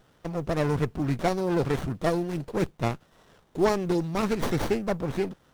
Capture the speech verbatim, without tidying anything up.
como para los republicanos los resultados de una encuesta, cuando más del sesenta por ciento